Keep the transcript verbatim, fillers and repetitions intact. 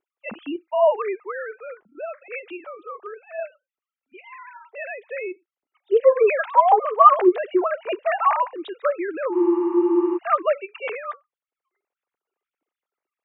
And he always wears those, those pantyhose over his head. Yeah. And I say, he's over here all alone. Don't you want to take that off and just let your nose sound like a camp?